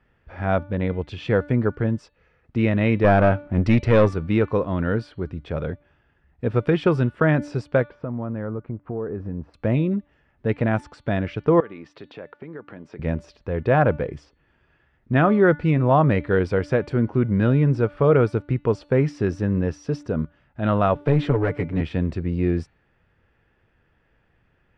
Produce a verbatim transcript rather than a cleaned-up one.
have been able to share fingerprints, D N A data, and details of vehicle owners with each other. If officials in France suspect someone they are looking for is in Spain, they can ask Spanish authorities to check fingerprints against their database. Now European lawmakers are set to include millions of photos of people's faces in this system and allow facial recognition to be used